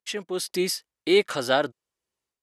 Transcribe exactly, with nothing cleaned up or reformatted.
एकशें पस्तीस एक हजार